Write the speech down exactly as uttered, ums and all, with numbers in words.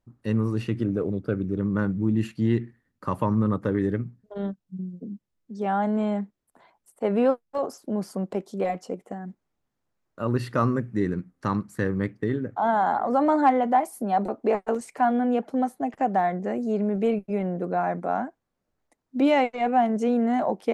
En hızlı şekilde unutabilirim. Ben bu ilişkiyi kafamdan atabilirim. Hmm. Yani seviyor musun peki gerçekten? Alışkanlık diyelim. Tam sevmek değil de. Aa, o zaman halledersin ya. Bak bir alışkanlığın yapılmasına kadardı. yirmi bir gündü galiba. Bir aya bence yine okey